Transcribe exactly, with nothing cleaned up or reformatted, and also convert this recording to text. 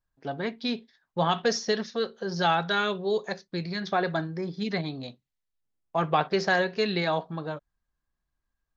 मतलब है कि वहां पे सिर्फ ज्यादा वो एक्सपीरियंस वाले बंदे ही रहेंगे और बाकी सारे के ले ऑफ मगर।